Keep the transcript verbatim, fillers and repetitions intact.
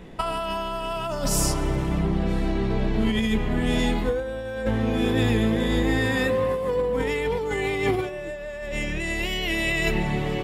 We prevail.